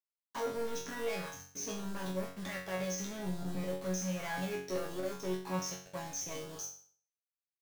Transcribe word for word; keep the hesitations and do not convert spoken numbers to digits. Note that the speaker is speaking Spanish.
Algunos problemas, sin embargo, reaparecen en un número considerable de teorías de consecuencialismo.